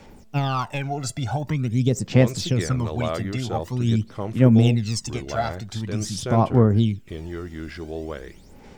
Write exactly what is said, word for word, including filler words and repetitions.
Uh, and we'll just be hoping that he gets a chance Once to show again, some of what he can do. Hopefully, you know, manages to get drafted to a decent spot where he in your usual way.